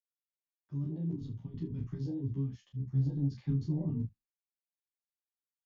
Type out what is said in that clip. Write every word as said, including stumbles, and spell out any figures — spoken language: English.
Glendon was appointed by President Bush to the President's Council on